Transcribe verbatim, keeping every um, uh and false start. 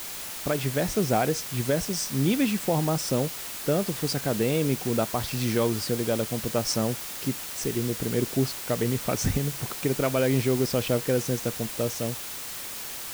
para diversas áreas, diversos níveis de formação, tanto fosse acadêmico, da parte de jogos assim, ligado à computação, que seria o meu primeiro curso que eu acabei me fazendo, porque eu queria trabalhar em jogo, eu só achava que era ciência da computação.